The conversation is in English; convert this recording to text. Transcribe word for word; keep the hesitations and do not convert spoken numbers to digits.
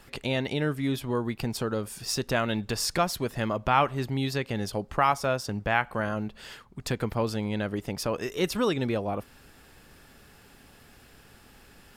and interviews where we can sort of sit down and discuss with him about his music and his whole process and background to composing and everything. So it's really going to be a lot of